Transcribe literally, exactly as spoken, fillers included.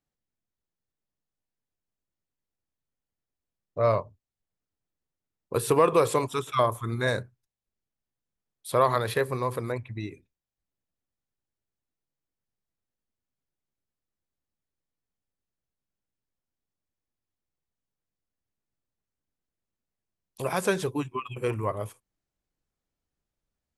اه، بس برضه عصام صاصا فنان. بصراحة أنا شايف إن هو فنان كبير. وحسن شاكوش برضه حلو على فكرة.